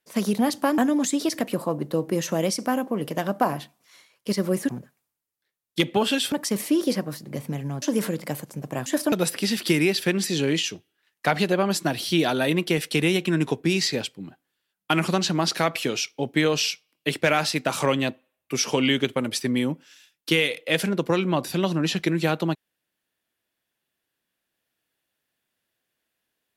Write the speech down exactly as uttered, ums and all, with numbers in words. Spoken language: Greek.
θα γυρνάς πάντα. Αν όμως είχες κάποιο χόμπι το οποίο σου αρέσει πάρα πολύ και τα αγαπάς και σε βοηθούν. Και πόσες. Να ξεφύγεις από αυτή την καθημερινότητα, πόσο διαφορετικά θα ήταν τα πράγματα. Φανταστικές ευκαιρίες φέρνεις στη ζωή σου. Κάποια τα είπαμε στην αρχή, αλλά είναι και ευκαιρία για κοινωνικοποίηση, ας πούμε. Αν έρχονταν σε εμάς κάποιος, ο οποίος έχει περάσει τα χρόνια του σχολείου και του πανεπιστημίου και έφερνε το πρόβλημα ότι θέλω να γνωρίσω καινούργια άτομα.